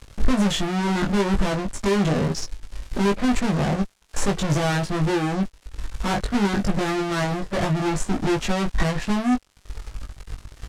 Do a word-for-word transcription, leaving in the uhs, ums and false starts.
position will not be without its dangers. In a country life, such as ours will be, ought we not to bear in mind the evanescent nature of passion?